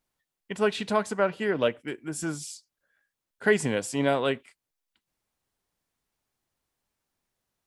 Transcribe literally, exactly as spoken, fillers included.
it's like she talks about here, like th- this is craziness, you know, like